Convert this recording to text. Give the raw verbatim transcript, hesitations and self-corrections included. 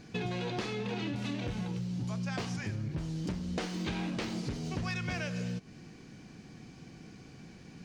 About time to see it. But wait a minute.